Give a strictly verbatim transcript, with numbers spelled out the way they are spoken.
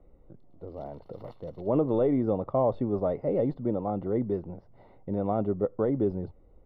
design and stuff like that. But one of the ladies on the call, she was like, hey, I used to be in the lingerie business. And in the lingerie business,